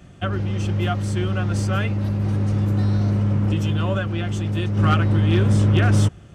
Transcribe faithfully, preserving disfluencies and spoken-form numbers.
That review should be up soon on the site. Did you know that we actually did product reviews? Yes.